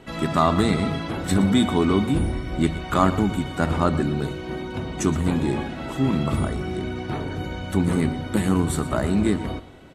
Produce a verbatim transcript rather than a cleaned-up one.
किताबें जब भी खोलोगी ये कांटों की तरह दिल में चुभेंगे, खून बहाएंगे, तुम्हें पैरों सताएंगे।